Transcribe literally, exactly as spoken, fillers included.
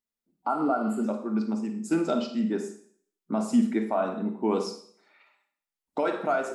Anleihen sind aufgrund des massiven Zinsanstieges massiv gefallen im Kurs. Goldpreis